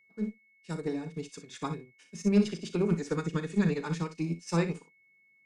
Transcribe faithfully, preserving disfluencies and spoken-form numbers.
Ich habe gelernt, mich zu entspannen. Was mir nicht richtig gelungen ist, wenn man sich meine Fingernägel anschaut, die zeigen